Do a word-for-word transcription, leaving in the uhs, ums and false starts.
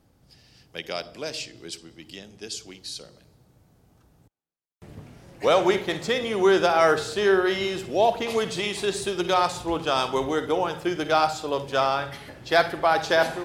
May God bless you as we begin this week's sermon. Well, we continue with our series, Walking with Jesus through the Gospel of John, where we're going through the Gospel of John, chapter by chapter.